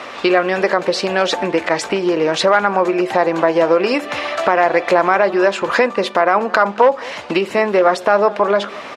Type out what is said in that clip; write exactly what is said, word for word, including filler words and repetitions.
y la Unión de Campesinos de Castilla y León se van a movilizar en Valladolid para reclamar ayudas urgentes para un campo, dicen, devastado por las